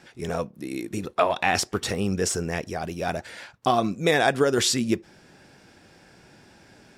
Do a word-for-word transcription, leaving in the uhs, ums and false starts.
You know, the people, oh, aspartame, this and that, yada, yada. Um, man, I'd rather see you